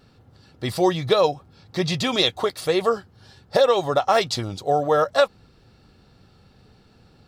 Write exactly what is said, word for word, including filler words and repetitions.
Before you go, could you do me a quick favor? Head over to iTunes or wherever